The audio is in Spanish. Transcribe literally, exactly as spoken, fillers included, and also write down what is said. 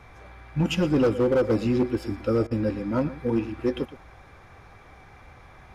Muchas de las obras allí representadas en alemán o el libreto